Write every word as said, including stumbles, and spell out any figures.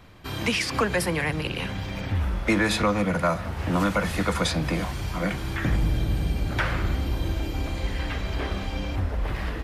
Disculpe, señora Emilia. Pídeselo de verdad. No me pareció que fue sentido. A ver.